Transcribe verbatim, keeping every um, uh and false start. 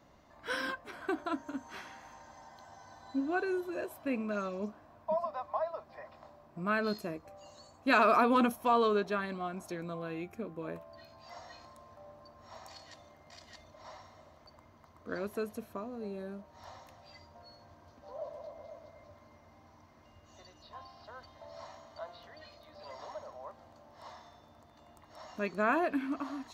What is this thing though? Follow that Milotech. Milotech. Yeah, I want to follow the giant monster in the lake. Oh boy. Bro says to follow you. Did it just surface? I'm sure you could use an aluminum orb. Like that? Oh,